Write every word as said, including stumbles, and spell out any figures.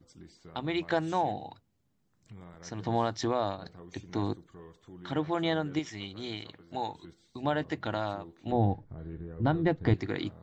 アメリカの、その友達は、えっと、カリフォルニアのディズニーに、もう生まれてから、もう何百回ってくらい行っ